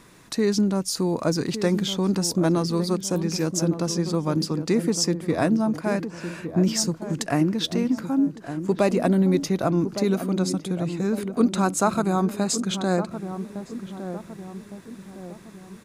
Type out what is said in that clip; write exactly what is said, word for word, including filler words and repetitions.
Thesen dazu. Also ich denke schon, dass Männer so sozialisiert sind, dass sie so ein Defizit wie Einsamkeit nicht so gut eingestehen können. Wobei die Anonymität am Telefon das natürlich hilft. Und Tatsache, wir haben festgestellt,